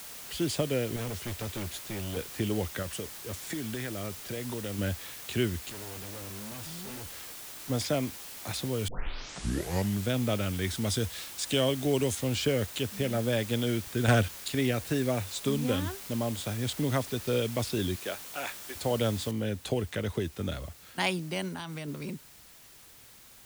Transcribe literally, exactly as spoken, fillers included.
Precis hade vi hade flyttat ut till, till Åkarp, så jag fyllde hela trädgården med krukor och det var massor. Men sen alltså var jag använda den liksom. Alltså, ska jag gå då från köket hela vägen ut i den här kreativa stunden yeah. när man så här, jag skulle nog haft lite basilika. Äh, vi tar den som är torkade skiten där, va? Nej, den använder vi inte.